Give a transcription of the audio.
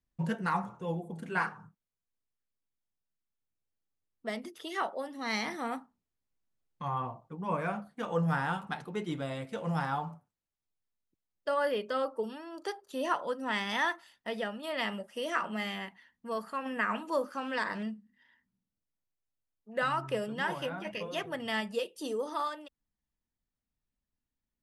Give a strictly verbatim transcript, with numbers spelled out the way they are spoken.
Không thích nóng, tôi cũng không thích lạnh. Bạn thích khí hậu ôn hòa á hả? Ờ, đúng rồi á, khí hậu ôn hòa á, bạn có biết gì về khí hậu ôn hòa không? Tôi thì tôi cũng thích khí hậu ôn hòa á, là giống như là một khí hậu mà vừa không nóng vừa không lạnh. Ừ, Đó kiểu đúng nó rồi khiến cho á, cảm giác tôi mình à, dễ chịu hơn.